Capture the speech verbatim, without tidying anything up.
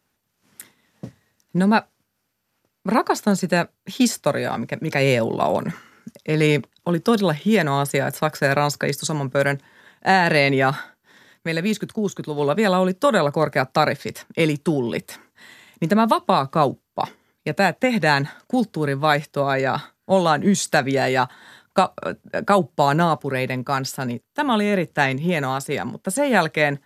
No mä rakastan sitä historiaa, mikä, mikä E U:lla on. Eli oli todella hieno asia, että Saksa ja Ranska istu saman pöydän ääreen ja meillä viisikymmentä-kuusikymmentäluvulla vielä oli todella korkeat tariffit, eli tullit. Niin tämä vapaa kauppa ja tämä tehdään kulttuurin vaihtoa ja ollaan ystäviä ja ka- kauppaa naapureiden kanssa, niin tämä oli erittäin hieno asia, mutta sen jälkeen